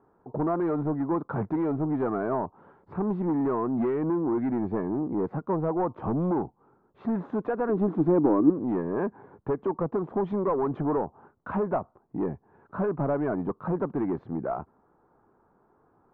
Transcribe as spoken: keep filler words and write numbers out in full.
고난의 연속이고 갈등의 연속이잖아요. 삼십일 년 예능 외길 인생, 예, 사건 사고 전무, 실수 짜잘한 실수 세 번, 예, 대쪽 같은 소신과 원칙으로 칼답, 예, 칼바람이 아니죠. 칼답 드리겠습니다.